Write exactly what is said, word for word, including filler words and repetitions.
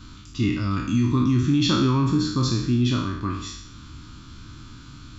okay uh you con~ you finish up your one first cause I finish up my points